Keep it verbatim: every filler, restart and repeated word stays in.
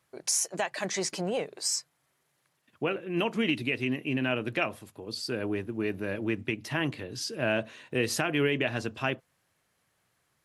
that countries can use? Well, not really to get in, in and out of the Gulf, of course, uh, with with uh, with big tankers. Uh, uh, Saudi Arabia has a pipeline